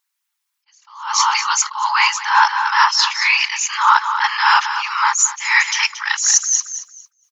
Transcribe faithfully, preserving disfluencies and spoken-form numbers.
His philosophy was always that mastery is not enough, you must dare take risks.